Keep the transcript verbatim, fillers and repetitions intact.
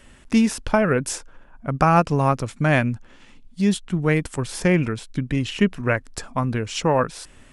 These pirates, a bad lot of men, used to wait for sailors to be shipwrecked on their shores.